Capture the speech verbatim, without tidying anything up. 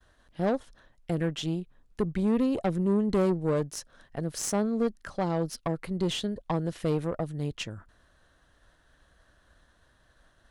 Health, energy, the beauty of noonday woods and of sunlit clouds are conditioned on the favor of nature.